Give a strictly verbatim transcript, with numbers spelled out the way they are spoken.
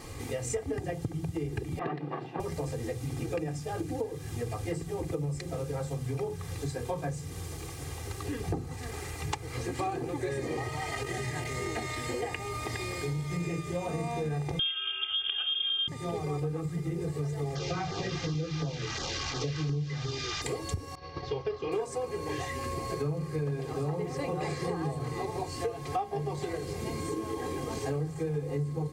Il y a certaines activités liées à l'habitation, je pense à des activités commerciales, où il n'y a pas question de commencer par l'opération de bureau, ce serait trop facile. Je sais pas, donc... Euh... Une question avec la question à la densité de ce sont pas prêts pour le logement. Ils sont faits sur l'ensemble du projet. Donc, euh, donc proportionnellement. Pas proportionnellement. Alors, est-ce que... Est-ce qu'on